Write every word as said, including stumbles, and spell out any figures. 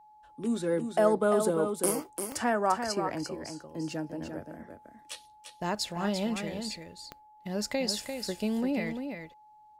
Loser, Loser elbows, elbows o, tie a rock tie to your ankles, your ankles and jump and in, jump a in a river. That's Ryan, That's Andrews. Ryan Andrews. Yeah, this guy yeah, is freaking, freaking weird. weird.